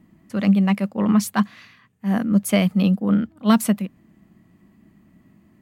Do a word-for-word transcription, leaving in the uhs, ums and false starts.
näkökulmasta. Mutta se, että niin kun lapset